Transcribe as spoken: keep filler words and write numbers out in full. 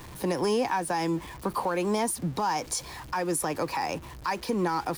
Definitely as I'm recording this, but I was like, okay, I cannot afford